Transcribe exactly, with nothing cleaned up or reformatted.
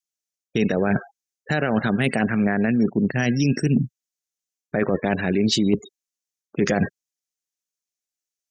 เพียงแต่ว่าถ้าเราทำให้การทำงานนั้นมีคุณค่ายิ่งขึ้นไปกว่าการหาเลี้ยงชีวิตคือการ